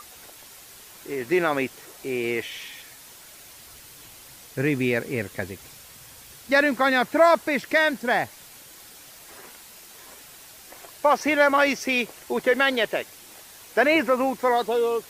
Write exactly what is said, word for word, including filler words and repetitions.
és Dinamit, és Rivier érkezik. Gyerünk anya, Trapp és Kentre! Passzire ma iszi, úgyhogy menjetek! De nézd az útvonatot!